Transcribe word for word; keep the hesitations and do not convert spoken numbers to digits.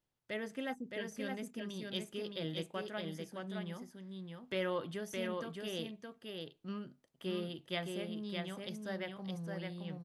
Pero es que la Pero es que situación la es que mi, situación es es que que mi, el de es que cuatro el años de es un cuatro años niño, es un niño, pero yo pero siento yo que, siento que, mm, mm, que, que al ser que, que al niño ser es todavía niño como es todavía muy, como